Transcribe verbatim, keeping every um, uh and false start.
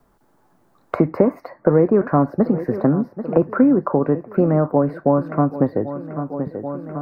To test the radio transmitting systems, a pre-recorded female voice was transmitted.